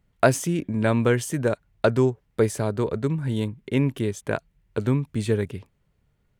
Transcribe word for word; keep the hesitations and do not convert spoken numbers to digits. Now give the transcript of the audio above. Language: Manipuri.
ꯑꯁꯤ ꯅꯝꯕꯔꯁꯤꯗ ꯑꯗꯣ ꯄꯩꯁꯥꯗꯣ ꯑꯗꯨꯝ ꯍꯌꯦꯡ ꯏꯟ ꯀꯦꯁꯇ ꯑꯗꯨꯝ ꯄꯤꯖꯔꯒꯦ꯫